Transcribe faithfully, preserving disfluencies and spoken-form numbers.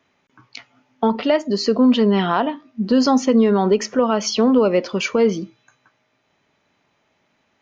En classe de seconde générale, deux enseignements d'exploration doivent être choisis.